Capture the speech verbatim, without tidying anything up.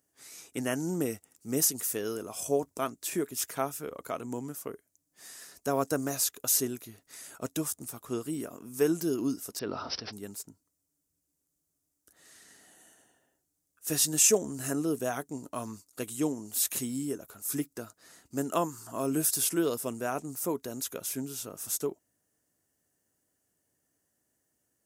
En anden med messingfade eller hårdt brændt tyrkisk kaffe og kardemommefrø. Der var damask og silke, og duften fra krydderier væltede ud, fortæller Steffen Jensen. Fascinationen handlede hverken om regionens krige eller konflikter, men om at løfte sløret for en verden, få danskere syntes at forstå.